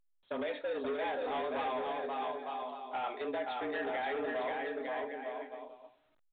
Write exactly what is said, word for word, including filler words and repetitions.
So basically, Luette is all about, all about um, index finger guidance.